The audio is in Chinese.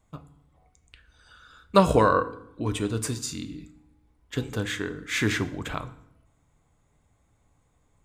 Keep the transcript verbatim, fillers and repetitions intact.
那会儿我觉得自己真的是世事无常。